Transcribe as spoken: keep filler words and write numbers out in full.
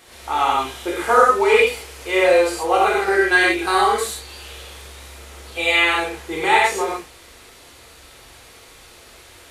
Um, the curb weight is eleven ninety pounds, and the maximum